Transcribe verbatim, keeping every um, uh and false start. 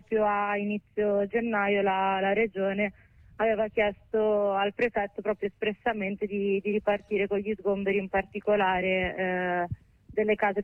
a inizio gennaio la, la Regione aveva chiesto al prefetto proprio espressamente di, di ripartire con gli sgomberi, in particolare eh, delle case